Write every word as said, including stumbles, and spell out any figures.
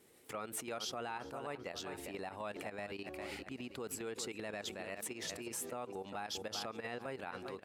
Francia saláta vagy dezsőféle halkeverék, pirított zöldségleves berecés tészta, gombás besamel vagy rántott